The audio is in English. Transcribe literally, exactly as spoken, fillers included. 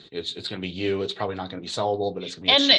It's it's going to be you. It's probably not going to be sellable, but it's going to be. And